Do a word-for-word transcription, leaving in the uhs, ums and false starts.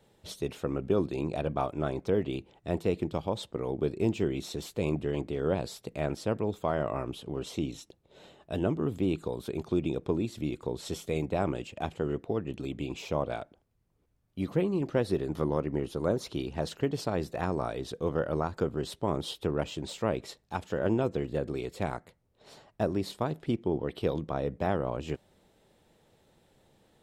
hoisted from a building at about nine thirty and taken to hospital with injuries sustained during the arrest, and several firearms were seized. A number of vehicles, including a police vehicle, sustained damage after reportedly being shot at. Ukrainian President Volodymyr Zelensky has criticized allies over a lack of response to Russian strikes after another deadly attack. At least five people were killed by a barrage of